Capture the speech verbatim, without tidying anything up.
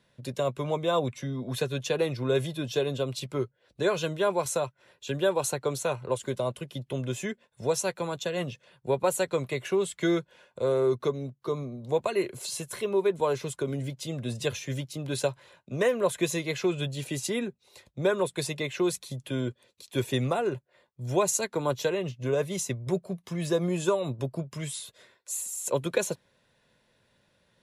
où t'étais un peu moins bien, où tu, où ça te challenge, où la vie te challenge un petit peu. D'ailleurs, j'aime bien voir ça. J'aime bien voir ça comme ça. Lorsque t'as un truc qui te tombe dessus, vois ça comme un challenge. Vois pas ça comme quelque chose que, euh, comme, comme, vois pas les, c'est très mauvais de voir les choses comme une victime, de se dire je suis victime de ça. Même lorsque c'est quelque chose de difficile, même lorsque c'est quelque chose qui te, qui te fait mal, vois ça comme un challenge de la vie. C'est beaucoup plus amusant, beaucoup plus, en tout cas, ça